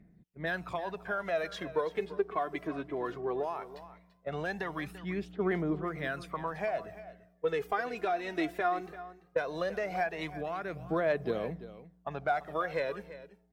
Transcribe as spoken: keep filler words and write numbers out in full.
The man called the paramedics who broke into the car because the doors were locked, and Linda refused to remove her hands from her head. When they finally got in, they found that Linda had a wad of bread dough on the back of her head,